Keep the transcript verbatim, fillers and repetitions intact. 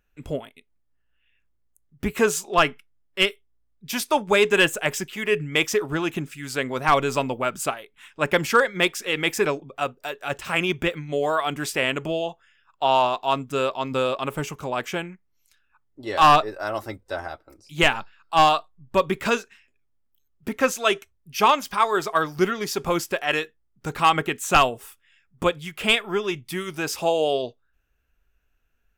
point. Because, like, it, just the way that it's executed makes it really confusing with how it is on the website. Like, I'm sure it makes it makes it a, a, a tiny bit more understandable uh, on the on the unofficial collection. Yeah, uh, it, I don't think that happens. Yeah, uh, but because, because, like, John's powers are literally supposed to edit the comic itself, but you can't really do this whole